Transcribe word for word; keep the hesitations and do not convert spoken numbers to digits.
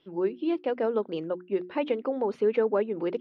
會於一九九六年六月批准公務小組委員會的